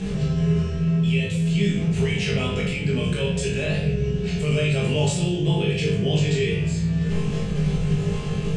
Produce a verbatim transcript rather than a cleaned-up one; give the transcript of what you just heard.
Yet few preach about the kingdom of God today, for they have lost all knowledge of what it is.